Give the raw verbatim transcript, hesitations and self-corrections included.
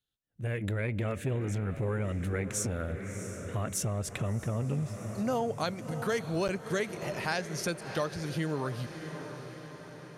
That Greg Gutfield isn't reported on Drake's uh, hot sauce cum condoms? No, I mean, Greg would. Greg has the sense of dark sense of humor where he